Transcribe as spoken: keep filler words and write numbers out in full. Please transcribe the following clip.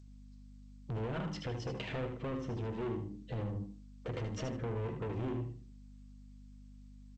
The articles that Carrick Wilson's review in The Contemporary Review